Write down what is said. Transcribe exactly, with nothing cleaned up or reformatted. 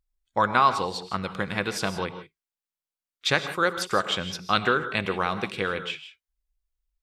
or nozzles on the printhead assembly. Check for obstructions under and around the carriage.